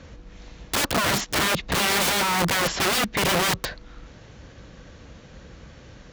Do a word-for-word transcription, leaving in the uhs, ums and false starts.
Как настроить приложение голосовой перевод?